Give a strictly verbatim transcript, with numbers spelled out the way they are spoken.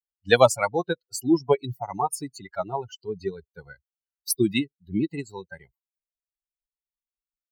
Для вас работает служба информации телеканала «Что делать ТВ». В студии Дмитрий Золотарев.